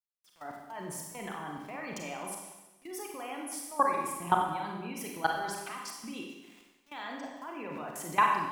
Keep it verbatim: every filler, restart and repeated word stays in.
For a fun spin on fairy tales, Musicland Stories to help young music lovers catch the beat, and audiobooks adapted